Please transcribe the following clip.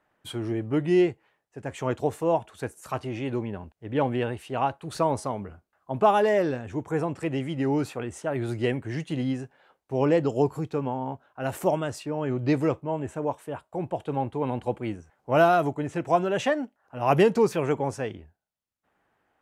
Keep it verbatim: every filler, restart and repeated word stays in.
ce jeu est buggé, cette action est trop forte ou cette stratégie est dominante. Eh bien, on vérifiera tout ça ensemble. En parallèle, je vous présenterai des vidéos sur les serious games que j'utilise pour l'aide au recrutement, à la formation et au développement des savoir-faire comportementaux en entreprise. Voilà, vous connaissez le programme de la chaîne? Alors à bientôt sur Je Conseille.